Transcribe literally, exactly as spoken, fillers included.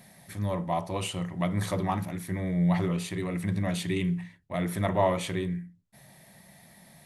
ألفين وأربعتاشر، وبعدين خدوا معانا في ألفين وواحد وعشرين و2022 و2024.